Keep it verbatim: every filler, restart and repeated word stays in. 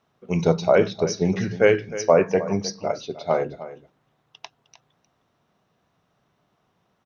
Unterteilt das Winkelfeld in zwei deckungsgleiche Teile.